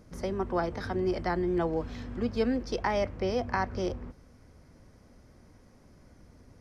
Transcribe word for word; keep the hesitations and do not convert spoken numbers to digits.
say matuwaay te xam ne daan nañ la woo lu jëm ci A R P A T